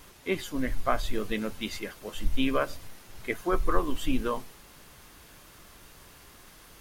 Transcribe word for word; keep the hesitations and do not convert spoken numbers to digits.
es un espacio de noticias positivas que fue producido